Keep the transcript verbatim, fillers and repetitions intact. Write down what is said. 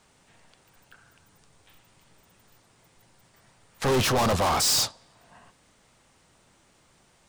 for each one of us.